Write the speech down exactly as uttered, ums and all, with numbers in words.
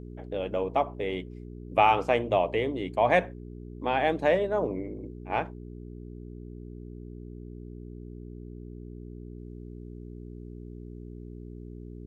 rồi đầu tóc thì vàng xanh đỏ tím gì có hết, mà em thấy nó cũng hả?